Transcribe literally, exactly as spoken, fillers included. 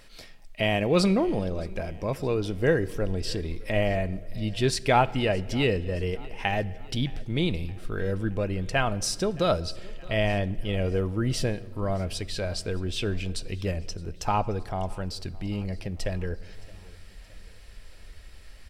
And it wasn't normally like that. Buffalo is a very friendly city, and you just got the idea that it had deep meaning for everybody in town, and still does. And, you know, their recent run of success, their resurgence, again, to the top of the conference, to being a contender,